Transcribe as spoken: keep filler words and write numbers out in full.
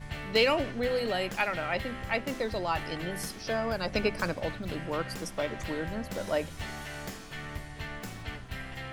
they don't really like, I don't know, I think I think there's a lot in this show, and I think it kind of ultimately works despite its weirdness, but like